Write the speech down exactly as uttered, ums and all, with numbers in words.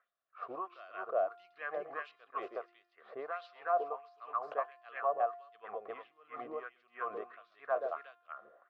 সুরকার দুটি গ্র্যামি পুরস্কার পেয়েছেন, সেরা সেরা সাউন্ড ট্র্যাক অ্যালবাম এবং ভিজুয়াল মিডিয়ার জন্য লেখা সেরা গান।